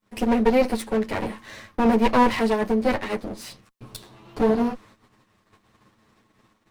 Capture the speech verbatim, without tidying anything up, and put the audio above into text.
كيما البليل كتكون كارهه. المهم هادي اول حاجه غادي ندير، غادي نمشي